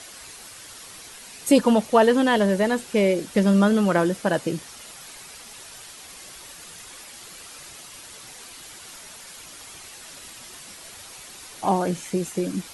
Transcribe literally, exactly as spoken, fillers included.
Sí, como cuál es una de las escenas que, que son más memorables para ti. Ay, sí, sí.